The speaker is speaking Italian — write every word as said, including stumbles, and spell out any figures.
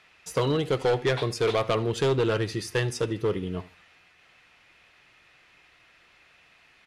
Sta un'unica copia conservata al Museo della Resistenza di Torino.